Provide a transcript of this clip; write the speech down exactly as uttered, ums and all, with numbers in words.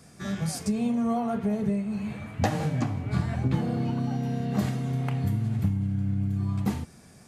I'm a steamroller, baby.